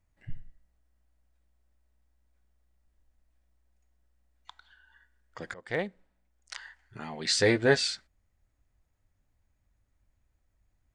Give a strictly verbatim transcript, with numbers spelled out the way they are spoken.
Click OK. Now we save this.